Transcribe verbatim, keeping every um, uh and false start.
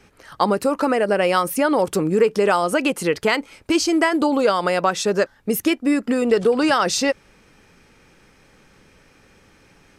Amatör kameralara yansıyan hortum yürekleri ağza getirirken peşinden dolu yağmaya başladı. Misket büyüklüğünde dolu yağışı